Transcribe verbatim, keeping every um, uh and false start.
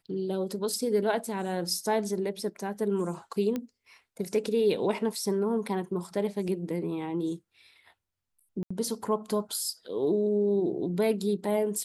لو تبصي دلوقتي على ستايلز اللبس بتاعت المراهقين، تفتكري واحنا في سنهم كانت مختلفة جدا يعني. بيلبسوا كروب توبس وباجي بانتس